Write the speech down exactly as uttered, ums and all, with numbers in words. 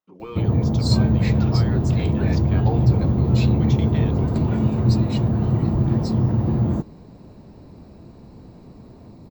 Williams to buy the entire Cadence capital, which he did.